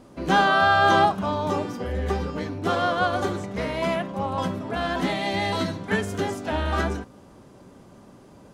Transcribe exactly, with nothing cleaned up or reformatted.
No homes where the wind blows, can't walk running Christmas time.